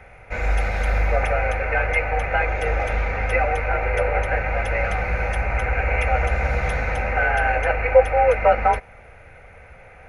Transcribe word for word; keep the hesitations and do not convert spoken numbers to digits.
Merci beaucoup, de toute façon.